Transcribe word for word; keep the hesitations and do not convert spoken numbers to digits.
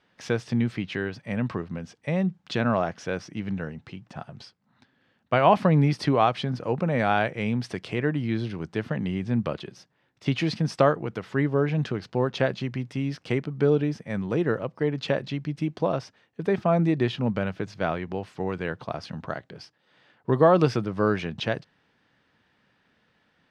access to new features and improvements, and general access even during peak times. By offering these two options, OpenAI aims to cater to users with different needs and budgets. Teachers can start with the free version to explore ChatGPT's capabilities and later upgrade to ChatGPT Plus if they find the additional benefits valuable for their classroom practice. Regardless of the version, Chat